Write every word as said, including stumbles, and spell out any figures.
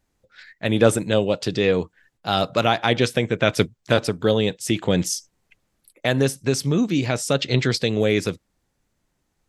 and he doesn't know what to do. Uh, but I, I just think that that's a that's a brilliant sequence. And this this movie has such interesting ways of